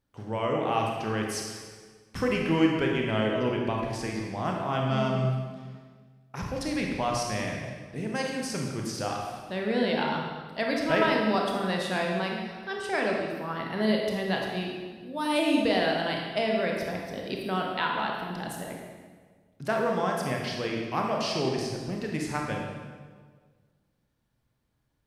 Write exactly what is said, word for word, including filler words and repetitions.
grow after it's pretty good, but you know, a little bit bumpy season one. I'm um, Apple T V Plus, man. They're making some good stuff. They really are. Every time they, I watch one of their shows, I'm like, I'm sure it'll be fine, and then it turns out to be way better than I ever expected, if not outright fantastic. That reminds me, actually, I'm not sure this. When did this happen?